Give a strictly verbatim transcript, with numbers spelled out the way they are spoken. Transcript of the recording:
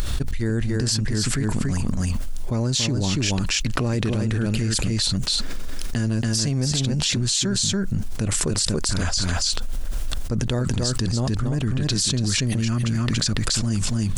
appeared and disappeared frequently, while as she watched, it glided under her casements, and at the same instant she was certain that a footstep passed. But the darkness did not permit her to distinguish any object except a flame.